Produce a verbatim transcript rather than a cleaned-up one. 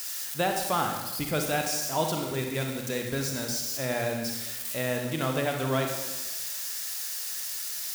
That's fine, because that's ultimately, at the end of the day, business, and, and you know, they have the right